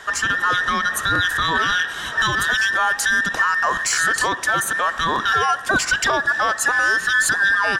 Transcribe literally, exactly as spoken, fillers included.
I know the truth, no taking back to the couch. So don't test about the love, just to talk about some things.